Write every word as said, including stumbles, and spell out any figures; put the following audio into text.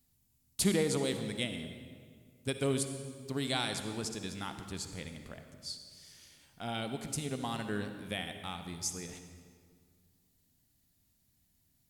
two days away from the game that those three guys were listed as not participating in practice. Uh, we'll continue to monitor that, obviously.